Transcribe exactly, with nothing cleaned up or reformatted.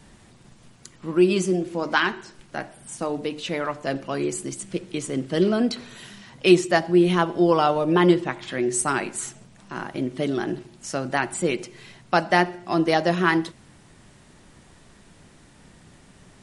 reason for that, that so big share of the employees is, is in Finland, is that we have all our manufacturing sites uh, in Finland. So that's it. But that, on the other hand,